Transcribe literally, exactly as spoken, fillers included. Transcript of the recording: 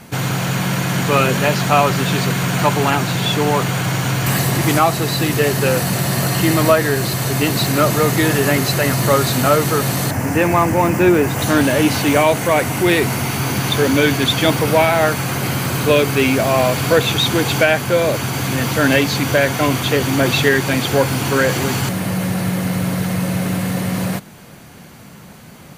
but that's because it's just a couple ounces short. You can also see that the accumulator is condensing up real good. It ain't staying frozen over. And then what I'm going to do is turn the A C off right quick to remove this jumper wire, plug the uh, pressure switch back up, and then turn the A C back on, check to make sure everything's working correctly.